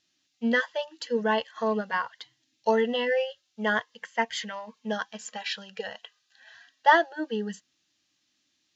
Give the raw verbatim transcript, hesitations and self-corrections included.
Nothing to write home about. Ordinary, not exceptional, not especially good. That movie was